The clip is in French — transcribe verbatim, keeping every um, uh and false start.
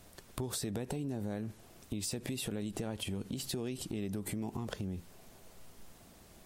Pour ses batailles navales, il s'appuie sur la littérature historique et les documents imprimés.